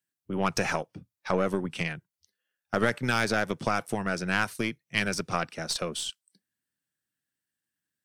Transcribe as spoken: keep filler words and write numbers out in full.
We want to help, however we can. I recognize I have a platform as an athlete and as a podcast host.